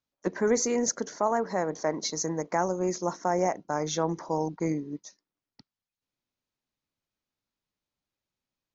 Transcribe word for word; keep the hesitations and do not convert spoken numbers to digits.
The Parisians could follow her adventures in the Galeries Lafayette by Jean-Paul Goude.